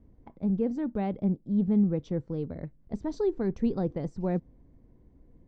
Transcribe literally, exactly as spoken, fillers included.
and gives their bread an even richer flavor, especially for a treat like this where